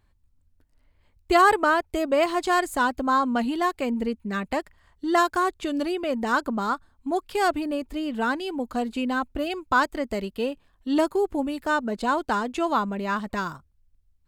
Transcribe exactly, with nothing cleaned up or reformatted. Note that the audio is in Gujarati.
ત્યારબાદ તે બે હજાર સાતમાં મહિલા કેન્દ્રિત નાટક 'લાગા ચુનરી મેં દાગ'માં મુખ્ય અભિનેત્રી રાની મુખર્જીના પ્રેમ પાત્ર તરીકે લઘુ ભૂમિકા બજાવતા જોવા મળ્યા હતા.